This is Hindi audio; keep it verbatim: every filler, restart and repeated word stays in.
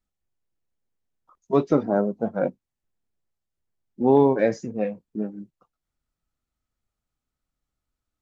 वो तो है, वो तो है। वो ऐसी है। हम्म।